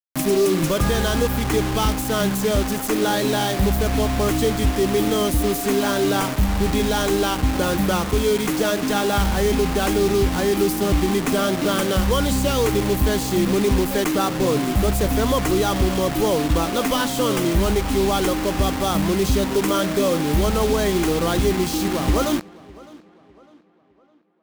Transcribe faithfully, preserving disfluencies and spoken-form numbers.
But then I know fit the packs and tell titi lie lie. Mo fẹ́ pọpọ change tèmi náà sún sí láńlá. Kudi láńlá gbàngbà kó yóò rí jàǹjàlá. Ayé ló dá lóró, ayé ló sàn bí ní gbàngbàna. Wọ́n níṣẹ́ ò ní mo fẹ́ ṣe, mo ní mo fẹ́ gbá bọ́ọ̀lù. Lọ́tẹ̀ fẹ́ mọ̀ bóyá mo mọ bọ́ọ̀lù gbà. Lọ́ba aṣọ́n mi, wọ́n ní kí n wá lọ́kọ́ bàbá. Mo níṣẹ́ tó máa ń dọ̀ọ̀nù. Wọ́n náwó ẹ̀yìn lọ́rọ̀ ayé mi ṣíwà. Wọ́n ló ń